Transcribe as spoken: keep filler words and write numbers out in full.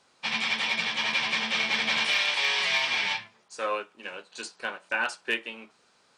So, you know, it's just kind of fast picking,